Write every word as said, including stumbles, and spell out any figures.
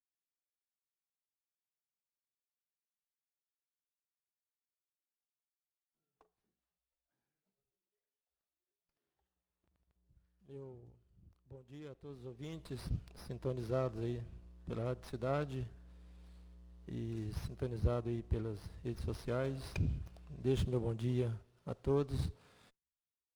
Eu, bom dia a todos os ouvintes sintonizados aí pela Rádio Cidade e sintonizados aí pelas redes sociais. Deixo meu bom dia a todos.